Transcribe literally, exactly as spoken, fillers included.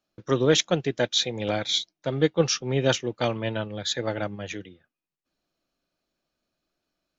Produeix quantitats similars, també consumides localment en la seva gran majoria.